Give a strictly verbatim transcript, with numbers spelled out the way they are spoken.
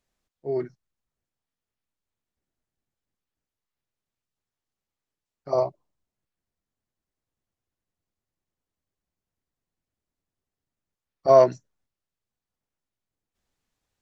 قول. اه. اه.